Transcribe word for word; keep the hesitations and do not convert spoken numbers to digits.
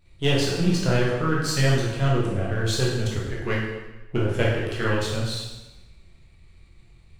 Yes, at least I have heard Sam's account of the matter, said Mister Pickwick, with affected carelessness.